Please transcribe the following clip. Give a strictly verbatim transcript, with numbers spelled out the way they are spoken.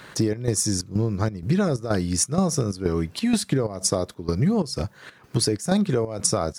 Yerine siz bunun hani biraz daha iyisini alsanız ve o iki yüz kilowatt saat kullanıyor olsa bu seksen kilowatt saat